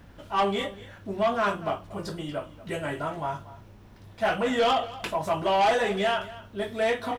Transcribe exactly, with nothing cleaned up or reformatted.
เอางี้มึงว่างานแบบควรจะมีแบบยังไงบ้างวะแขกไม่เยอะสองสามร้อยอะไรเงี้ยเล็กๆ